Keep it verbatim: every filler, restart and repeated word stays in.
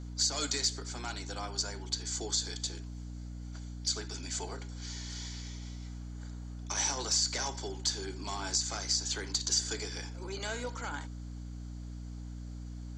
So desperate for money that I was able to force her to sleep with me for it. I held a scalpel to Maya's face. I threatened to disfigure her. We know your crime.